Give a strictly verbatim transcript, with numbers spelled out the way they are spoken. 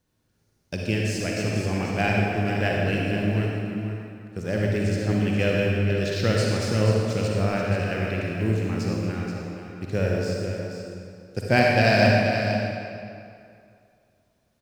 against like something's on my back or anything like that late in that morning, because everything's just coming together. I just trust myself, trust God that everything can move for myself now, because the fact that